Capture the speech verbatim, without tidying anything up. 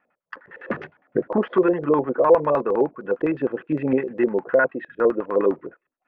We koesterden, geloof ik allemaal, de hoop dat deze verkiezingen democratisch zouden verlopen.